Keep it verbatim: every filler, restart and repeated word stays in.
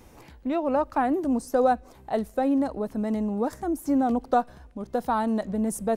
ليغلق عند مستوى ألفين وثمانية وخمسين نقطة، مرتفعا بنسبة